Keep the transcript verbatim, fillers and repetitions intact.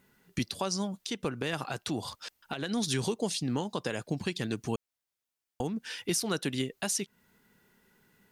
Depuis trois ans qu'est Paulbert à Tours. À l'annonce du reconfinement, quand elle a compris qu'elle ne pourrait pas home et son atelier assez